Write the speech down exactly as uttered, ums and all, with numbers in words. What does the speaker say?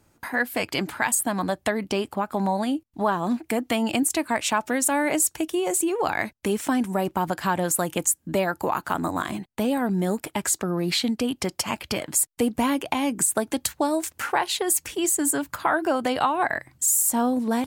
perfect impress them on the third date guacamole? Well, good thing Instacart shoppers are as picky as you are. They find ripe avocados like it's their guac on the line. They are milk expiration date detectives. They bag eggs like the twelve precious pieces of cargo they are. So let